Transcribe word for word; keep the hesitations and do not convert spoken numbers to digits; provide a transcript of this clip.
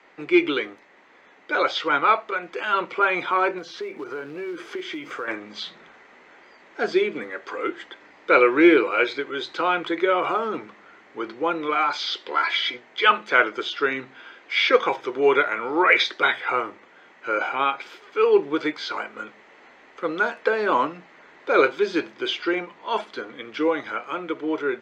and giggling. Bella swam up and down playing hide and seek with her new fishy friends. As evening approached, Bella realised it was time to go home. With one last splash she jumped out of the stream, shook off the water and raced back home, her heart filled with excitement. From that day on, Bella visited the stream often, enjoying her underwater